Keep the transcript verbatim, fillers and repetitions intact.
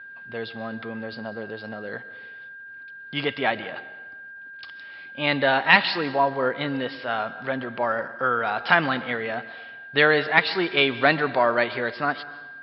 There's one, boom, there's another, there's another. You get the idea. And uh, actually, while we're in this uh, render bar or uh, timeline area, there is actually a render bar right here. It's not